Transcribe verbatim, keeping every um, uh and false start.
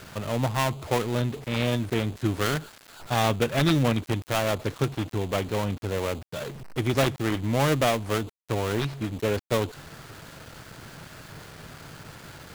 in Omaha, Portland, and Vancouver. Uh, but anyone can try out the Clicky tool by going to their website. If you'd like to read more about Vert's story, you can go to Silicon